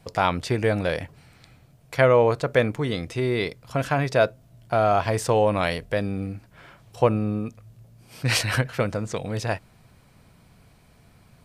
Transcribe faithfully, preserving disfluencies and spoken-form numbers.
ตามชื่อเรื่องเลยแคโรลจะเป็นผู้หญิงที่ค่อนข้างที่จะเอ่อไฮโซหน่อยเป็นคนชนชั้นสูงไม่ใช่